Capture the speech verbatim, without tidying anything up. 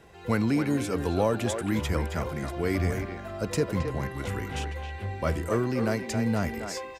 When leaders of the largest retail companies weighed in, a tipping point was reached. By the early nineteen nineties,